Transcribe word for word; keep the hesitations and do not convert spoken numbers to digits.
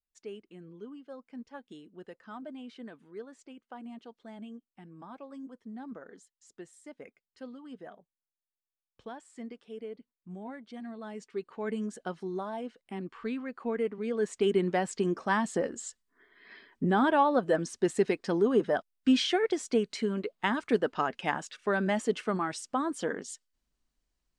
estate in Louisville, Kentucky, with a combination of real estate financial planning and modeling with numbers specific to Louisville, plus syndicated, more generalized recordings of live and pre-recorded real estate investing classes, not all of them specific to Louisville. Be sure to stay tuned after the podcast for a message from our sponsors.